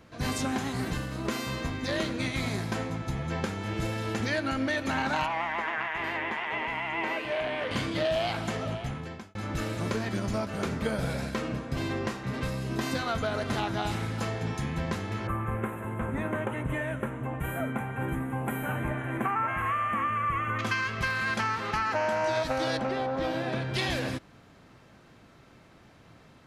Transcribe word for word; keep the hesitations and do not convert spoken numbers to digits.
That's right. Yeah, yeah. In the midnight hour. Yeah, yeah. Oh, baby, looking good. Tell her about it, Kaka. You looking good. Good, good, good, good.